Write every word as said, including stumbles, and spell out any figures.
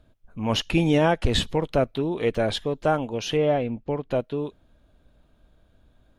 Mozkinak esportatu eta askotan gosea inportatu